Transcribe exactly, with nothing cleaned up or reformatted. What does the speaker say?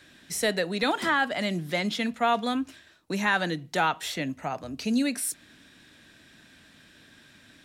You said that we don't have an invention problem, we have an adoption problem. Can you explain?